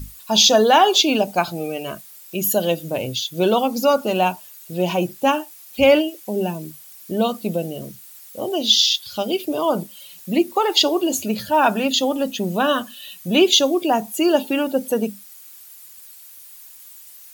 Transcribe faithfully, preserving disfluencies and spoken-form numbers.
השלל שילקח ממנה יישרף באש. ולא רק זאת, אלא והייתה תל עולם, לא תיבנה עוד. זה עונש חריף מאוד. בלי כל אפשרות לסליחה, בלי אפשרות לתשובה, בלי אפשרות להציל אפילו את הצדיק.